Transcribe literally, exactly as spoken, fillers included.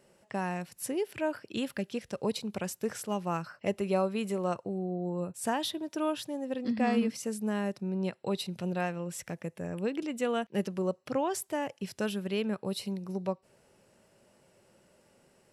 в цифрах и в каких-то очень простых словах. Это я увидела у Саши Митрошиной, наверняка mm-hmm. ее все знают. Мне очень понравилось, как это выглядело. Это было просто и в то же время очень глубоко.